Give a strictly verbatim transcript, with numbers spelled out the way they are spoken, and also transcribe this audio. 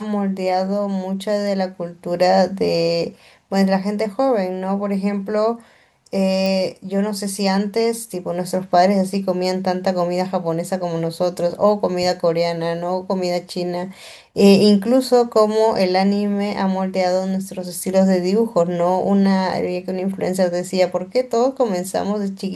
moldeado mucha de la cultura de, bueno, de la gente joven, ¿no? Por ejemplo, eh, yo no sé si antes, tipo, nuestros padres así comían tanta comida japonesa como nosotros, o comida coreana, ¿no? O comida china, e incluso como el anime ha moldeado nuestros estilos de dibujos, ¿no? Una, había que una influencer decía, ¿por qué todos comenzamos de chiquitos?